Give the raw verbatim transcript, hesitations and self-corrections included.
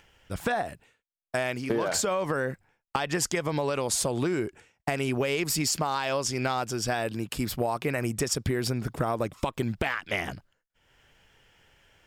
the Fed. And he yeah. looks over. I just give him a little salute. And he waves, he smiles, he nods his head, and he keeps walking, and he disappears into the crowd like fucking Batman.